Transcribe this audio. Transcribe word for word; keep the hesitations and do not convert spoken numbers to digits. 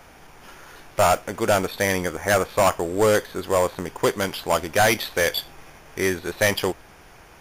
but a good understanding of how the cycle works, as well as some equipment like a gauge set, is essential.